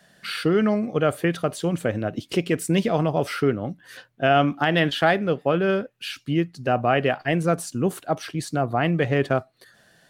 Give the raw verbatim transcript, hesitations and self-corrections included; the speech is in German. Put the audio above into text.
Schönung oder Filtration verhindert. Ich klicke jetzt nicht auch noch auf Schönung. Ähm, eine entscheidende Rolle spielt dabei der Einsatz luftabschließender Weinbehälter